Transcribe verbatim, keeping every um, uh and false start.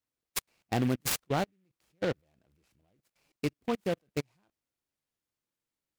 And when describing the caravan of the Ishmaelites, it points out that they have